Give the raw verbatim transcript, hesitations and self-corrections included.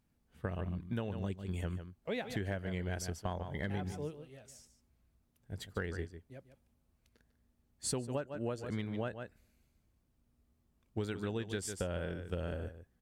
from no one liking him oh, yeah. to having a massive following. I mean, absolutely, yes. That's, that's crazy. crazy. Yep. So, so what, what was, I mean, what, was it really just uh, the